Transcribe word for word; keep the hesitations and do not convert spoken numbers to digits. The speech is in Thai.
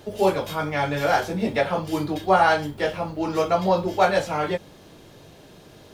คู่ควรกับความงามเนี่ยแหละฉันเห็นแกทำบุญทุกวันแกทำบุญรดน้ำมนต์ทุกวันเนี่ยเช้าเย็น